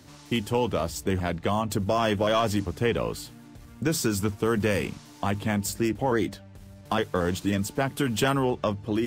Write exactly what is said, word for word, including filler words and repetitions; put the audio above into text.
He told us they had gone to buy viazi potatoes. This is the third day, I can't sleep or eat. I urge the Inspector General of Police